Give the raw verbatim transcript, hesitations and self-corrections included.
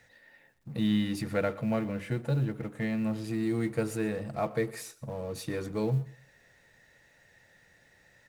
Y si fuera como algún shooter, yo creo que no sé si ubicas de Apex o C S G O.